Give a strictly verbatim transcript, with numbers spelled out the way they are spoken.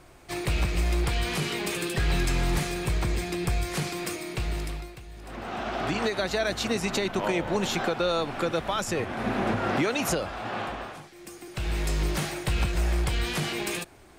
Din degajarea, cine ziceai tu că e bun și că dă, că dă pase? Ioniță.